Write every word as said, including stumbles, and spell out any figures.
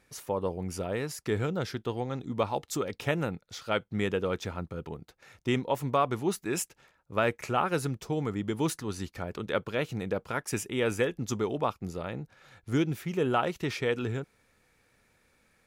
Herausforderung sei es, Gehirnerschütterungen überhaupt zu erkennen, schreibt mir der Deutsche Handball-Bund, dem offenbar bewusst ist, weil klare Symptome wie Bewusstlosigkeit und Erbrechen in der Praxis eher selten zu beobachten seien, würden viele leichte Schädelhirn